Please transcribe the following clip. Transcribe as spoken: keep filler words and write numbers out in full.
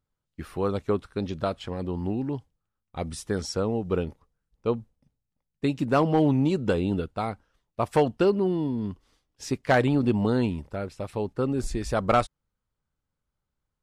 que for naquele outro candidato chamado nulo, abstenção ou branco. Então tem que dar uma unida ainda, tá? Tá faltando um, esse carinho de mãe, tá? Está faltando esse, esse abraço.